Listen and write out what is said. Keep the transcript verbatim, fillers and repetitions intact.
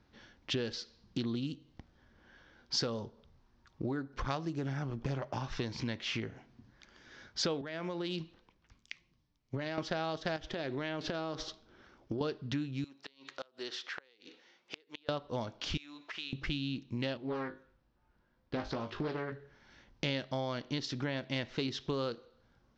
just elite. So we're probably going to have a better offense next year. So Ramily, Rams House, hashtag Rams House, what do you think of this trade? Hit me up on Q P P Network. That's on Twitter. And on Instagram and Facebook.